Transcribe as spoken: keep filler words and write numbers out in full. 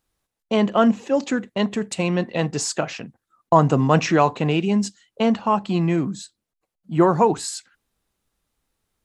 and unfiltered entertainment and discussion on the Montreal Canadiens and hockey news. Your hosts,